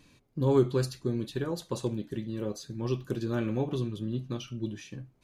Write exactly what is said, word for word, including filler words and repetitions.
Новый пластиковый материал, способный к регенерации, может кардинальным образом изменить наше будущее.